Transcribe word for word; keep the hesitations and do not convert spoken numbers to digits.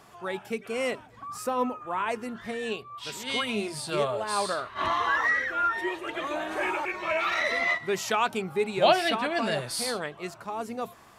break kick in. Some writhe in pain. The screams get louder. The shocking video shot by a parent is causing a